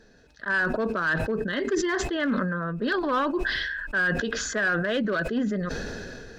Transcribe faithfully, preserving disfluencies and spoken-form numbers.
kopā ar putnu entuziastiem un biologu tiks veidot izzinumi